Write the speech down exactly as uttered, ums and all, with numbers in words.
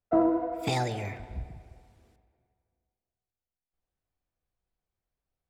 Failure.